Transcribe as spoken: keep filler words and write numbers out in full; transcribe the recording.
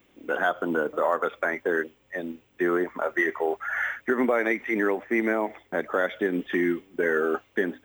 that happened at the Arvest Bank there in Dewey. A vehicle driven by an eighteen-year-old female had crashed into their fenced